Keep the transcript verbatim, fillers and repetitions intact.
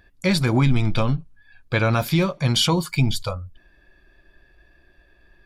Es de Wilmington, pero nació en South Kingstown.